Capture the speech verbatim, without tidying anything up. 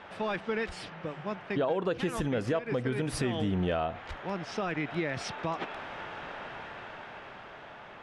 Ya orada kesilmez. Yapma gözünü sevdiğim ya.